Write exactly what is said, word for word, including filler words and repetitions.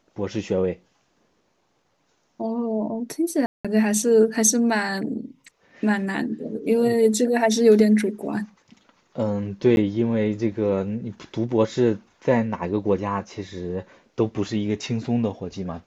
博士学位。哦，听起来感觉还是还是蛮蛮难的，因为这个还是有点主观。嗯，对，因为这个你读博士在哪个国家其实都不是一个轻松的活计嘛，